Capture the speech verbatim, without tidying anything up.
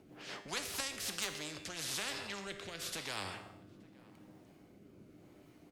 With thanksgiving, present your request to God.